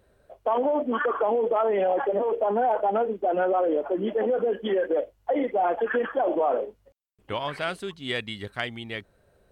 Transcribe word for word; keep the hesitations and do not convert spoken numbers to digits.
တောင်ကုန်းဒီတောင်ကုန်းသားတွေရောကျွန်တော်တန်ခါတန်ခါဒီတန်ခါသားတွေရောတကြီးတစ်ရက်ပဲရှိတဲ့အတွက်အဲ့ဒီကချက်ချင်းပြောက်သွားတယ်ဒေါ်အောင်ဆန်းစုကြည်ရဲ့ဒီရခိုင်ပြည်နယ်